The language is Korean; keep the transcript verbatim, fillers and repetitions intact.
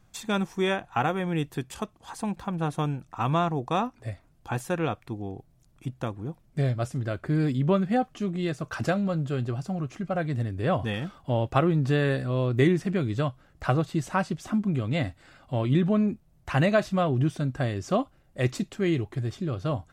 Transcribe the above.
시간 후에 아랍에미리트 첫 화성 탐사선 아마로가 네. 발사를 앞두고 있다고요? 네, 맞습니다. 그 이번 회합 주기에서 가장 먼저 이제 화성으로 출발하게 되는데요. 네. 어, 바로 이제 어, 내일 새벽이죠. 다섯 시 사십삼 분경에 어, 일본 다네가시마 우주센터에서 에이치 투 에이 로켓에 실려서